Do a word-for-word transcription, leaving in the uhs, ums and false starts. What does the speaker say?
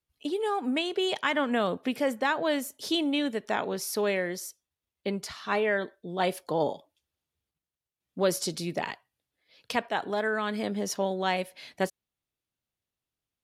You know, maybe, I don't know, because that was, he knew that that was Sawyer's entire life goal, was to do that. Kept that letter on him his whole life. That's